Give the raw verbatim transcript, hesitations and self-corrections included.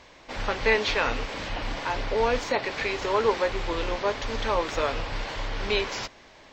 convention, and all secretaries all over the world, over two thousand, meet